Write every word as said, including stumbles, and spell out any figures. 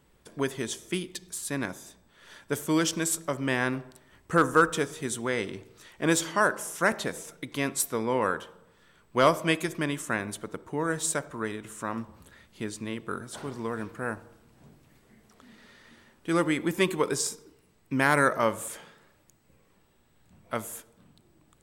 with his feet sinneth. The foolishness of man perverteth his way, and his heart fretteth against the Lord. Wealth maketh many friends, but the poor is separated from his neighbor. Let's go to the Lord in prayer. Dear Lord, we, we think about this matter of, of